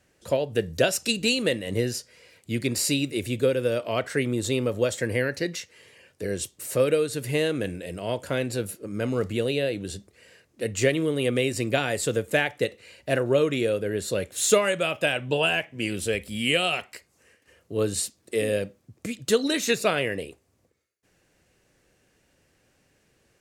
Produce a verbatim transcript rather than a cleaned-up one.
called The Dusky Demon, and his, you can see, if you go to the Autry Museum of Western Heritage, there's photos of him and, and all kinds of memorabilia. He was a genuinely amazing guy. So the fact that at a rodeo there is like, sorry about that black music, yuck, was uh, b- delicious irony.